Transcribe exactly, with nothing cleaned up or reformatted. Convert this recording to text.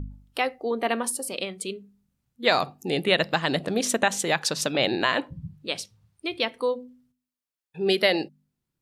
Käy kuuntelemassa se ensin. Joo, niin tiedät vähän, että missä tässä jaksossa mennään. Jes, nyt jatkuu. Miten